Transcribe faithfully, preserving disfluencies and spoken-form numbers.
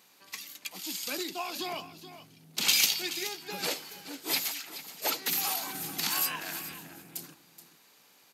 Fertig!